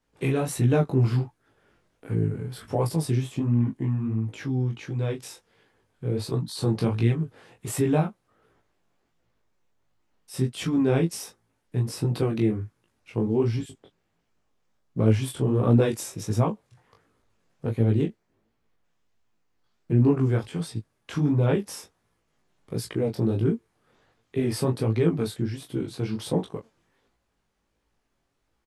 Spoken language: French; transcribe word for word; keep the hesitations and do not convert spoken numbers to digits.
Et là, c'est là qu'on joue. Euh, parce que pour l'instant, c'est juste une, une two, two nights euh, cen- center game. Et c'est là, c'est two nights and center game. Genre, en gros, juste, bah, juste un, un knight, c'est c'est ça? Un cavalier. Et le nom de l'ouverture, c'est two knights, parce que là, t'en as deux. Et center game, parce que juste, euh, ça joue le centre, quoi.